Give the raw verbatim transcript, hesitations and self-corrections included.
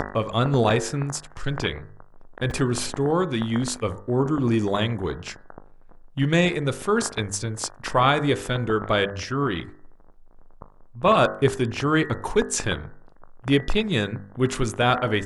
of unlicensed printing and to restore the use of orderly language. You may, in the first instance, try the offender by a jury. But if the jury acquits him, the opinion, which was that of a